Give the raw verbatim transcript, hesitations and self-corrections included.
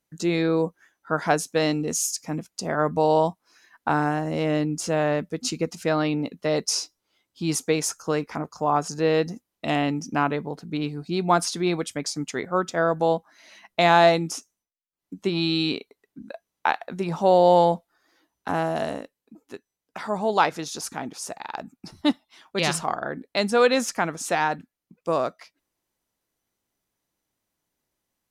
do. Her husband is kind of terrible. Uh, and, uh, but you get the feeling that he's basically kind of closeted and not able to be who he wants to be, which makes him treat her terrible. And the, uh, the whole, uh, the, her whole life is just kind of sad, which yeah. is hard. And so it is kind of a sad book.